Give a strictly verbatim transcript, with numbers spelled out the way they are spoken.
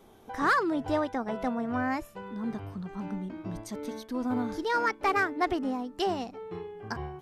皮むいておいた方がいいと思います。なんだこの番組、めっちゃ適当だな。切り終わったら鍋で焼いて、あ、